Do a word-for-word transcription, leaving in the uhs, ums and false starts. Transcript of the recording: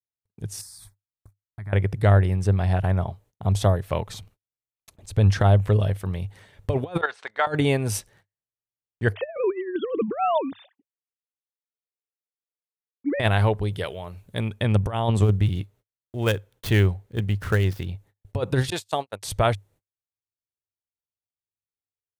it's, I got to get the Guardians in my head. I know. I'm sorry, folks. It's been Tribe for life for me. But whether it's the Guardians, your Cavaliers, or the Browns, man, I hope we get one. And and the Browns would be lit too. It'd be crazy. But there's just something special